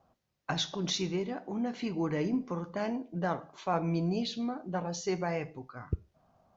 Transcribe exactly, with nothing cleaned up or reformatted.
Es considera una figura important del feminisme de la seva època.